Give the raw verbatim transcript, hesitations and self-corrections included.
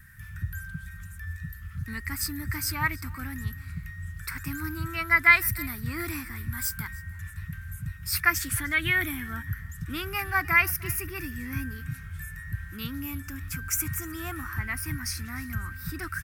昔々あるところにとても人間が大好きな幽霊がいました。しかしその幽霊は人間が大好きすぎるゆえに人間と直接見えも話せもしないのをひどく